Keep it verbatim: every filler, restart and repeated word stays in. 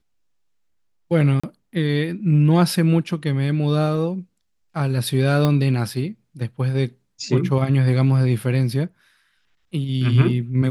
Bueno, eh, no hace mucho que me he mudado a la ciudad donde nací, después de Sí. ocho años, digamos, de diferencia, y Ujú. me